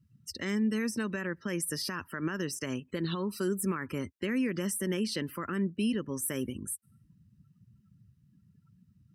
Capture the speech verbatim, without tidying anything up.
And there's no better place to shop for Mother's Day than Whole Foods Market. They're your destination for unbeatable savings.